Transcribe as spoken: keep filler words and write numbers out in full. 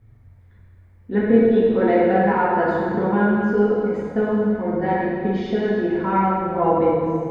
La pellicola è basata sul romanzo "A Stone for Danny Fisher" di Harold Robbins.